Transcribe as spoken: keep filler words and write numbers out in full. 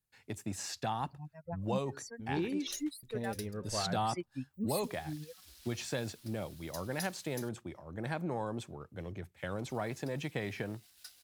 It's the Stop Woke Act. The Stop Woke Act, which says, no, we are going to have standards, we are going to have norms, we're going to give parents rights in education,